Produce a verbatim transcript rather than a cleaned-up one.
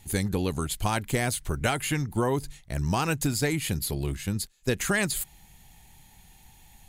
Thing delivers podcast production, growth, and monetization solutions that transform